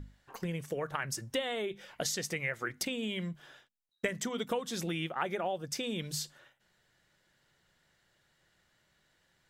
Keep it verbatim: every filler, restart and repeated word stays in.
cleaning four times a day, assisting every team. Then two of the coaches leave. I get all the teams.